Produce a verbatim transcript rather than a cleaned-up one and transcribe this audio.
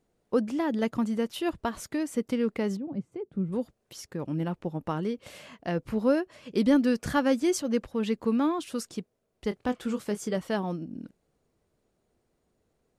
Au-delà de la candidature, parce que c'était l'occasion, et c'est toujours, puisqu'on est là pour en parler, euh, pour eux, eh bien de travailler sur des projets communs, chose qui est peut-être pas toujours facile à faire en